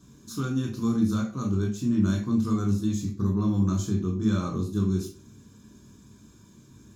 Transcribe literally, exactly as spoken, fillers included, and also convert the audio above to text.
Myslenie tvorí základ väčšiny najkontroverznejších problémov našej doby a rozdeľuje